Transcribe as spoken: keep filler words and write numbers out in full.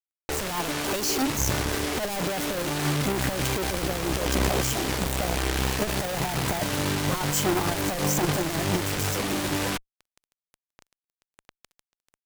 It's a lot of patience, but I definitely encourage people to go into education if they, if they have that option or if that's something they're interested in.